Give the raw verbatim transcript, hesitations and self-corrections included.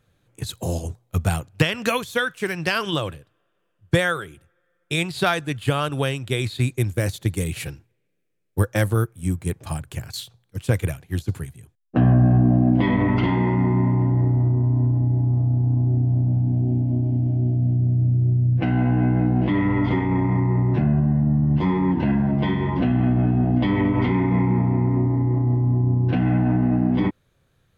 is all about. Then go search it and download it. Buried inside the John Wayne Gacy investigation, wherever you get podcasts. Go check it out. Here's the preview.